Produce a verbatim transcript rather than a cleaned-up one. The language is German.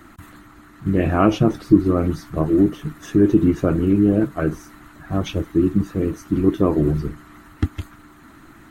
In der Herrschaft zu Solms-Baruth führte die Familie als Herrschaft Wildenfels die Luther-Rose.